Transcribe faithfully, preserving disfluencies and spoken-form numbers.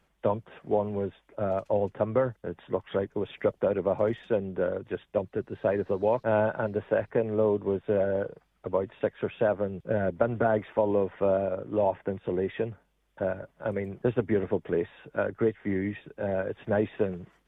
dumped. One was uh, all timber. It looks like it was stripped out of a house and uh, just dumped at the side of the walk. Uh, and the second load was uh, about six or seven uh, bin bags full of uh, loft insulation. Uh, I mean, this is a beautiful place, uh, great views. Uh, it's nice and